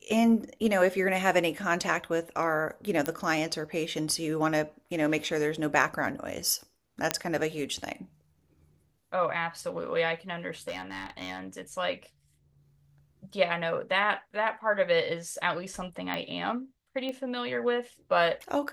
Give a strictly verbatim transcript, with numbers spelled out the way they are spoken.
in, you know, if you're going to have any contact with our, you know, the clients or patients, you want to, you know, make sure there's no background noise. That's kind of a huge thing. Oh, absolutely. I can understand that. And it's like, yeah, no, that, that part of it is at least something I am pretty familiar with, but oh,